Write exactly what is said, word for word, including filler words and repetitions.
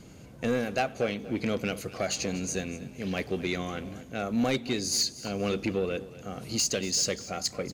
And then at that point, we can open up for questions, and you know, Mike will be on. Uh, Mike is uh, one of the people that uh, he studies psychopaths quite